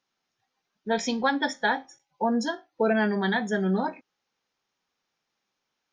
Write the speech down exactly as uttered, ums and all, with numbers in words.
Dels cinquanta estats, onze foren anomenats en honor